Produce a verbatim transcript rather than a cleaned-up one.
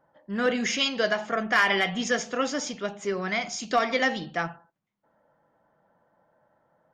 Non riuscendo ad affrontare la disastrosa situazione, si toglie la vita.